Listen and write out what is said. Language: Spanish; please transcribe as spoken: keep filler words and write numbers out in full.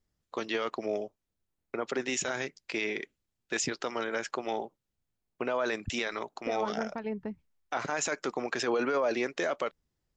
conlleva como un aprendizaje que de cierta manera es como una valentía, ¿no? Te Como, vuelves ah, valiente. ajá, exacto, como que se vuelve valiente a partir